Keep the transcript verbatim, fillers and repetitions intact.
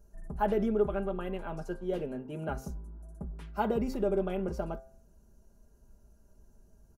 Haddadi merupakan pemain yang amat setia dengan timnas. Haddadi sudah bermain bersama